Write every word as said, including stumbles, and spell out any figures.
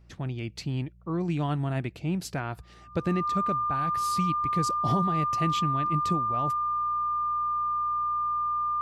twenty eighteen, early on when I became staff, but then it took a back seat because all my attention went into wealth